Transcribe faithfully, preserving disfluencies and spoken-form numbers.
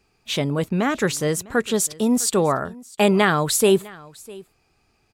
with mattresses purchased in-store. And now save